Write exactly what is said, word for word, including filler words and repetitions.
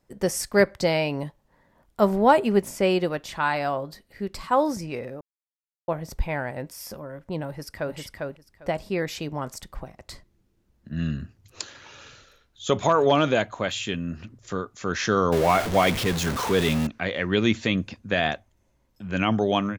the scripting of what you would say to a child who tells you, or his parents, or, you know, his coach, his coach, his coach that he or she wants to quit? Mm. So part one of that question, for, for sure, why why kids are quitting, I, I really think that the number one